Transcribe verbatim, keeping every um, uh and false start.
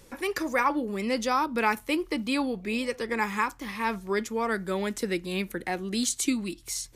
I think Corral will win the job, but I think the deal will be that they're going to have to have Bridgewater go into the game for at least two weeks.